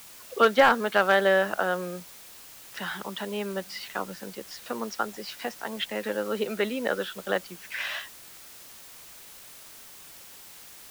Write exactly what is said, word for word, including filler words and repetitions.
Und ja, mittlerweile ähm, ja, Unternehmen mit, ich glaube, es sind jetzt fünfundzwanzig Festangestellte oder so hier in Berlin, also schon relativ